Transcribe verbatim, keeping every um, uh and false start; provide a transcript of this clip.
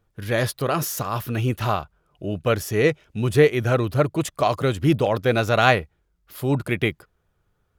Restaurant صاف نہیں تھا، اوپر سے مجھے ادھر ادھر کچھ کاکروچ بھی دوڑتے نظر آئے۔ (Food critic)